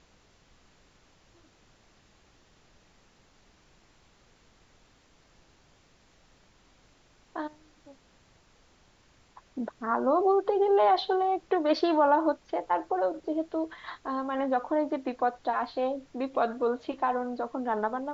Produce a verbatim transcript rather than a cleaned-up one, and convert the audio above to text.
আহ, ভালো বলতে গেলে আসলে একটু বেশি বলা হচ্ছে, তারপরেও যেহেতু আহ, মানে যখন এই যে বিপদটা আসে, বিপদ বলছি কারণ যখন রান্না বান্না